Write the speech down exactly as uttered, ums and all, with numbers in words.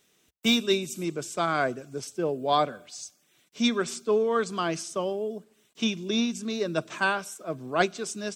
He leads me beside the still waters. He restores my soul. He leads me in the paths of righteousness